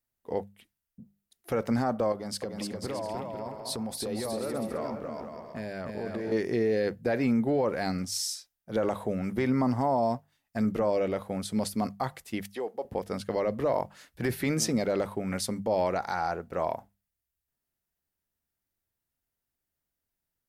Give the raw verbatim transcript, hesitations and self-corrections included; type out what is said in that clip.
Och för att den här dagen ska bli bra så måste jag göra den bra. Eh, och det är, där ingår ens relation. Vill man ha en bra relation så måste man aktivt jobba på att den ska vara bra. För det finns mm. inga relationer som bara är bra.